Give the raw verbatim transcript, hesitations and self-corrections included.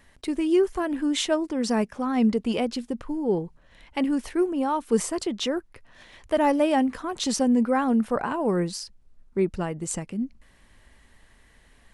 to the youth on whose shoulders I climbed at the edge of the pool, and who threw me off with such a jerk that I lay unconscious on the ground for hours," replied the second.